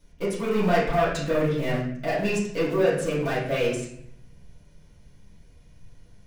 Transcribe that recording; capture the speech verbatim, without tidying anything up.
It's really my part to go to him. At least it would save my face.